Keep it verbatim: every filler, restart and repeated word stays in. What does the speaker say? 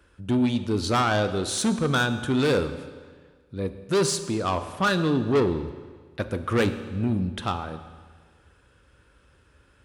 Do we desire the Superman to live? Let this be our final will at the great noontide.